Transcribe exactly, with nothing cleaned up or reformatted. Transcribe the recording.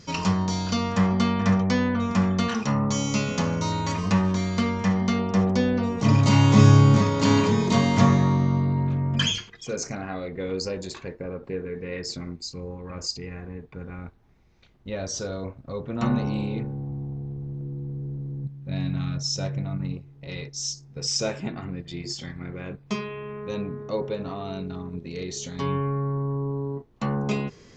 So that's kind of how it goes. I just picked that up the other day, so I'm still a little rusty at it. But uh, yeah, so open on the E, then uh, second on the A, the second on the G string, my bad. Then open on um, the A string.